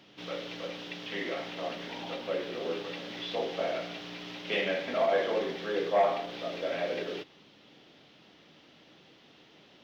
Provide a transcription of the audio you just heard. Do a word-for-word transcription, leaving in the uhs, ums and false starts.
But, but gee, I'm telling you, some place that worked with me so fast. Came in, you know, I told him three o'clock, so I'm gonna have it here.